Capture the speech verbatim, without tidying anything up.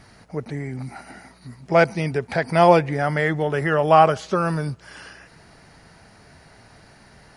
with the blessing of technology, I'm able to hear a lot of sermons